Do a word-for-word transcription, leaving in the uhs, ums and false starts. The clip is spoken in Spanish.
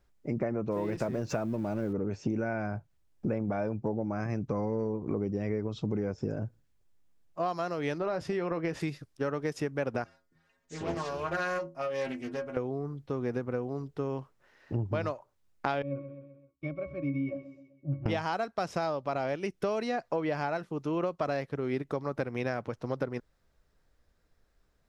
En cambio, todo lo que Sí, está sí. pensando, mano, yo creo que sí la, la invade un poco más en todo lo que tiene que ver con su privacidad. Oh, mano, viéndolo así, yo creo que sí, yo creo que sí es verdad. Y bueno, ahora, a ver, ¿qué te pregunto? ¿Qué te pregunto? Ujú, Bueno, a ver, ¿qué preferirías? ujú. ¿Viajar al pasado para ver la historia o viajar al futuro para descubrir cómo termina, pues cómo termina?